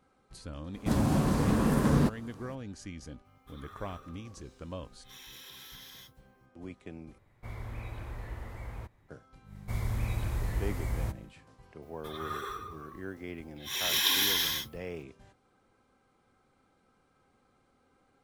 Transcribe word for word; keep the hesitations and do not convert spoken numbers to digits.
Sown in during the growing season when the crop needs it the most. We can big advantage to where we're, we're irrigating an entire field in a day